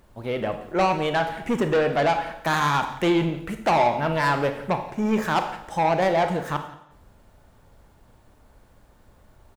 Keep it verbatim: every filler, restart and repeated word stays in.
โอเคเดี๋ยวรอบนี้นะพี่จะเดินไปแล้วกราบตีนพี่ต่องามๆเลยบอกพี่ครับพอได้แล้วเถอะครับ